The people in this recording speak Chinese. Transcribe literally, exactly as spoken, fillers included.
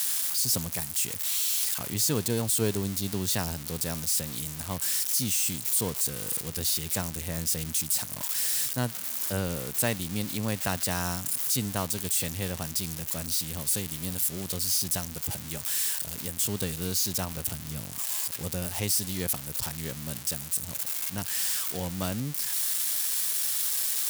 是什么感觉？好，于是我就用数位录音机录下了很多这样的声音，然后继续做着我的斜杠的黑暗声音剧场哦。那呃，在里面因为大家进到这个全黑的环境的关系吼，所以里面的服务都是视障的朋友，呃，演出的也都是视障的朋友，我的黑势力乐坊的团员们这样子吼。那我们